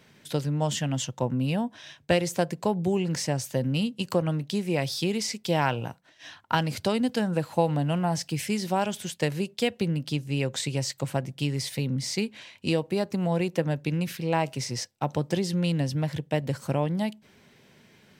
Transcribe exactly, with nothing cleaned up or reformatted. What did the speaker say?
στο δημόσιο νοσοκομείο, περιστατικό bullying σε ασθενή, οικονομική διαχείριση και άλλα. Ανοιχτό είναι το ενδεχόμενο να ασκηθεί εις βάρος του στεβή και ποινική δίωξη για συκοφαντική δυσφήμιση, η οποία τιμωρείται με ποινή φυλάκισης από τρεις μήνες μέχρι πέντε χρόνια